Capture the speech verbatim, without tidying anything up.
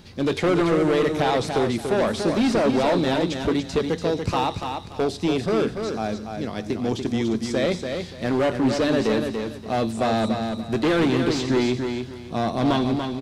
And the turnover rate of cows, thirty-four. So these are well-managed, pretty typical top Holstein herds, uh, you know, I think most of you would say, and representative of um, the dairy industry uh, among